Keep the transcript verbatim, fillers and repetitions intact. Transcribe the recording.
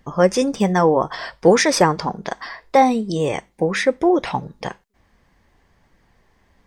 和今天的我不是相同的，但也不是不同的。